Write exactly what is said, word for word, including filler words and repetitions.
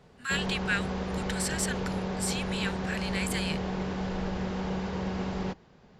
मालदीवआव गथ'सा सानखौ जि मेआव फालिनाय जायो।